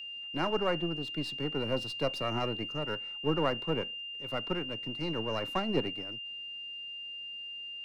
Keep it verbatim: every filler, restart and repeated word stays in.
Now what do I do with this piece of paper that has the steps on how to declutter? Where do I put it? If I put it in a container, will I find it again?